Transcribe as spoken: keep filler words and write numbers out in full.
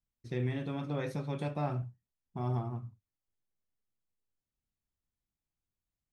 इसलिए मैंने तो मतलब ऐसा सोचा था। हाँ हाँ हाँ।